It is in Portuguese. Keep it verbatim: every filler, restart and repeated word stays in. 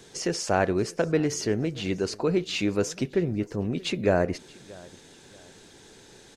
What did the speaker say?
É necessário estabelecer medidas corretivas que permitam mitigar este